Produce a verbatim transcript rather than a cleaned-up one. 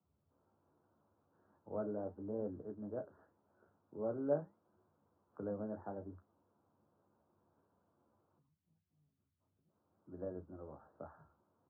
ولا بلال ابن جأش ولا سليمان الحلبي؟ بلال ابن رباح صح.